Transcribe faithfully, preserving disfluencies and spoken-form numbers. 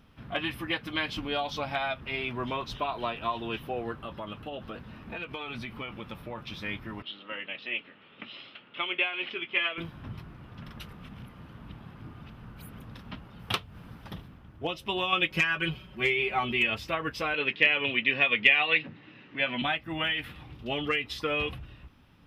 I did forget to mention we also have a remote spotlight all the way forward up on the pulpit, and the boat is equipped with the Fortress anchor, which is a very nice anchor. Coming down into the cabin, once below in the cabin, we on the uh, starboard side of the cabin, we do have a galley. We have a microwave, one range stove,